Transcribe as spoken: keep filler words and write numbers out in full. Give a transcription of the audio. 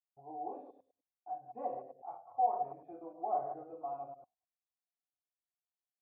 rose and did according to the word of the man of God.